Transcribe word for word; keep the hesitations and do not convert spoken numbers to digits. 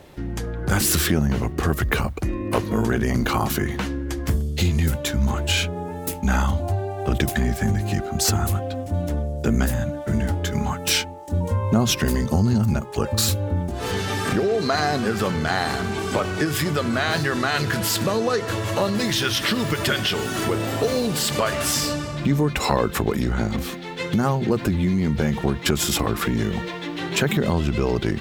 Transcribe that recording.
That's the feeling of a perfect cup of Meridian coffee. He knew too much. Now, he'll do anything to keep him silent. The Man Who Knew Too Much. Now streaming only on Netflix. Your man is a man, but is he the man your man could smell like? Unleash his true potential with Old Spice. You've worked hard for what you have. Now let the Union Bank work just as hard for you. Check your eligibility